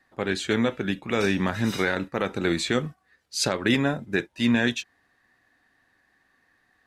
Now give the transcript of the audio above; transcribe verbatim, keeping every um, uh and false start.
Apareció en la película de imagen real para televisión "Sabrina the Teenage